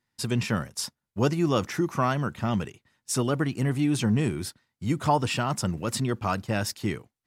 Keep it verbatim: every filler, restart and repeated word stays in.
of insurance. Whether you love true crime or comedy, celebrity interviews or news, you call the shots on what's in your podcast queue.